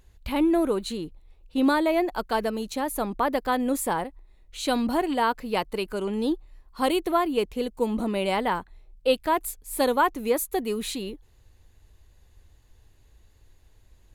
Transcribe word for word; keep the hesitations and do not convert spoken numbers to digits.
अठ्ठ्याण्णव रोजी हिमालयन अकादमीच्या संपादकांनुसार, शंभर लाख यात्रेकरूंनी हरिद्वार येथील कुंभमेळ्याला एकाच सर्वात व्यस्त दिवशी